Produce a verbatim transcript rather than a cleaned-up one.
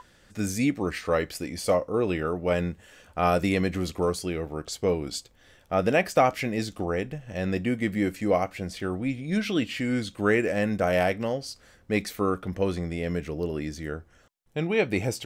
the zebra stripes that you saw earlier when uh, the image was grossly overexposed. Uh, the next option is grid, and they do give you a few options here. We usually choose grid and diagonals, makes for composing the image a little easier. And we have the histogram